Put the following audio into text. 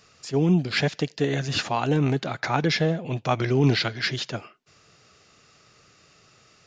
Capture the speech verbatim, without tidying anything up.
beschäftigte er sich vor allem mit akkadischer und babylonischer Geschichte.